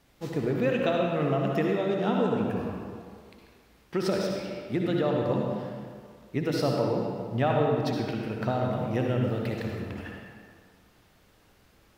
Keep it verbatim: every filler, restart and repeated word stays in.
Okay, வெவ்வேறு காரணங்களால தெளிவாக ஞாபகம் இருக்கணும். ப்ரிசைஸ்லி இந்த ஞாபகம், இந்த சம்பவம் ஞாபகம் வச்சுக்கிட்டு இருக்கிற காரணம் என்னன்னு தான் கேட்க விரும்புகிறேன்.